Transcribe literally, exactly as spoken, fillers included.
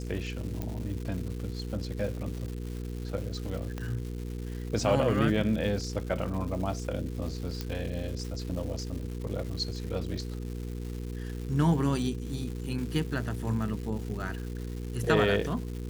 PlayStation o Nintendo, pues pensé que de pronto los habrías jugado. Pues ahora no, Oblivion no. es sacaron un remaster, entonces eh, está siendo bastante popular, no sé si lo has visto. No, bro, ¿y, y en qué plataforma lo puedo jugar? ¿Está eh, barato?